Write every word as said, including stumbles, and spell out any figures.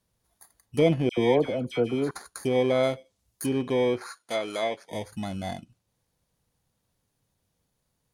Then he wrote and produced Sheila Kilgore's The Love of My Man.